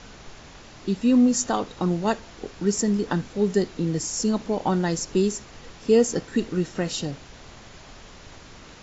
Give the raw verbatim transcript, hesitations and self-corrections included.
If you missed out on what recently unfolded in the Singapore online space, here's a quick refresher.